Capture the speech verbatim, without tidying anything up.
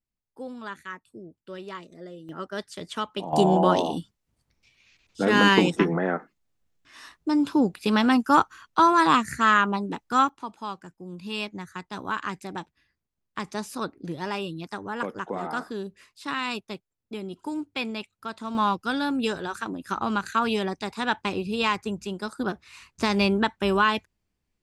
กุ้งราคาถูกตัวใหญ่อะไรอย่างเงี้ยอ้อก็จะชอบไปอ๋อกินบ่อยแล้วใช่มันถูกจริค่ะ งไหมครับมันถูกจริงไหมมันก็อ้อว่าราคามันแบบก็พอๆกับกรุงเทพนะคะแต่ว่าอาจจะแบบอาจจะสดหรืออะไรอย่างเงี้ยแต่ว่าหลักๆแล้สดกว่า วก็คือใช่แต่เดี๋ยวนี้กุ้งเป็นในกทมก็เริ่มเยอะแล้วค่ะเหมือนเขาเอามาเข้าเยอะแล้วแต่ถ้าแบบไปอยุธยาจริงๆก็คือแบบจะเน้นแบบไปไหว้